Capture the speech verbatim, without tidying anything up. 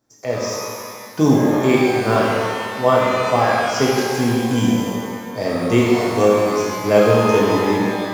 S two eight nine one five six three E and date of birth is eleven January